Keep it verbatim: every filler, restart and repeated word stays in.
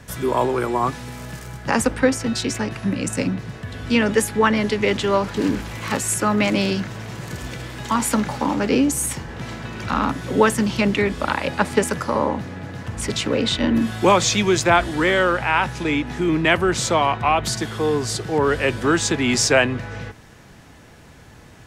to do all the way along. As a person, she's like amazing. You know, this one individual who has so many awesome qualities uh, wasn't hindered by a physical situation. Well, she was that rare athlete who never saw obstacles or adversities, and